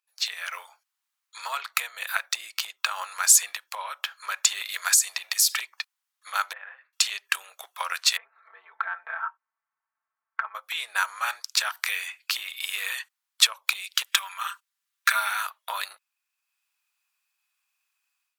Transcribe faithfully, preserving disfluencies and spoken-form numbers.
Cero. Mol Keme ati ki taon Masindi Port ma tye i Masindi District ma bene tye tung ku poto ceng me Uganda. Kama pii nam man cake ki iye cok ki Kitoma ka ony